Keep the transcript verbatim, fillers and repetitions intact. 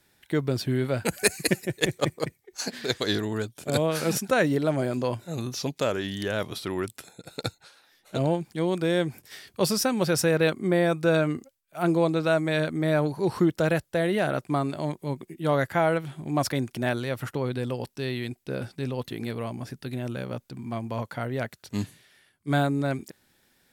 gubbens huvud. Ja, det var ju roligt. Ja, sånt där gillar man ju ändå. Ja, sånt där är ju jävligt roligt. Ja, jo, det... Och så sen måste jag säga det med... Angående det där med, med att skjuta rätt älgar, att man och, och jaga kalv och man ska inte gnälla. Jag förstår hur det låter, det är ju inte, det låter ju inget bra om man sitter och gnäller över att man bara har kalvjakt. Mm. Men